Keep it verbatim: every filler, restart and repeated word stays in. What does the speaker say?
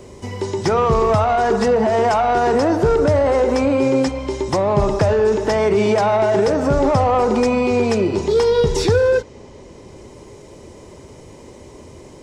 जो आज है आरज़ू मेरी वो कल तेरी आरज़ू होगी।